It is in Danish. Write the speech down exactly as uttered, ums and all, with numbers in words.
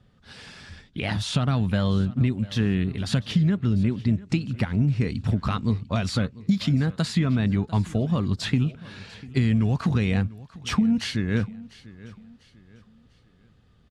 Ja, så har der jo været nævnt, eller så er Kina blevet nævnt en del gange her i programmet. Og altså i Kina, der siger man jo om forholdet til øh, Nordkorea, Tunche.